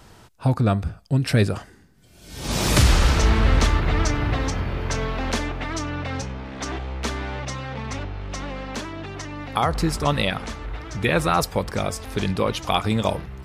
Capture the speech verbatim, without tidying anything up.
Hauke Lamp und Tracer. Artist on Air, der SaaS-Podcast für den deutschsprachigen Raum.